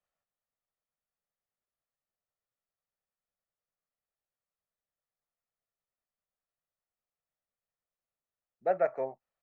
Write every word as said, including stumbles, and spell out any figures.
Bah, d'accord.